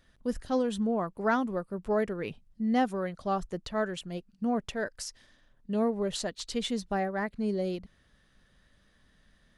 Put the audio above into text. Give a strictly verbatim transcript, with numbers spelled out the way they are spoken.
with colors more, groundwork or broidery, never in cloth that Tartars make, nor Turks, nor were such tissues by Arachne laid.